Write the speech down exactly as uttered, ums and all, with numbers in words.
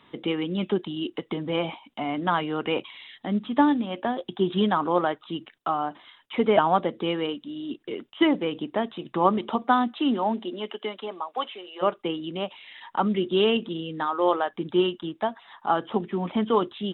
dewe ni to di tembe na yore anjida ne ta geji na lo la ji a chode rawa de dewe gi zebe gi ta ji do mi top ta ji yong gi ni to de ke ma bo chi yor de ine amrige gi na lo la tin de gi ta chok jung sen zo ji